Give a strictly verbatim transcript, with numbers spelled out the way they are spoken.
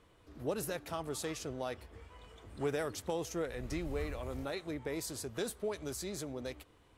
What is that conversation like with Erik Spoelstra and D. Wade on a nightly basis at this point in the season when they